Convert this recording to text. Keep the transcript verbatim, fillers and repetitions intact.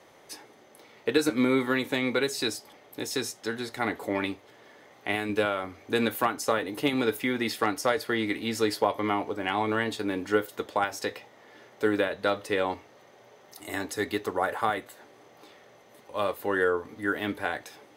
It doesn't move or anything, but it's just, it's just, they're just kind of corny. And uh, then the front sight, it came with a few of these front sights where you could easily swap them out with an Allen wrench and then drift the plastic through that dovetail and to get the right height uh, for your, your impact.